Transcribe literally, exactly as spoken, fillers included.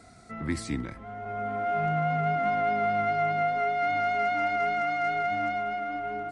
Visine.